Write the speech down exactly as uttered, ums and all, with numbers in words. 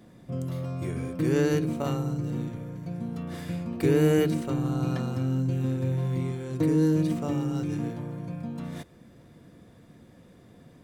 You're a good father, good father, you're a good father.